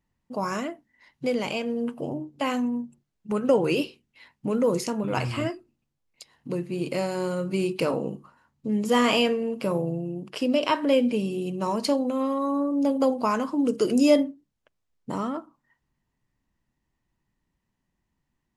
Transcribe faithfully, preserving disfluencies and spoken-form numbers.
quá, nên là em cũng đang muốn đổi ý. Muốn đổi sang một loại Ừ. khác, bởi vì ờ, vì kiểu da em kiểu khi make up lên thì nó trông nó nâng đông quá, nó không được tự nhiên đó.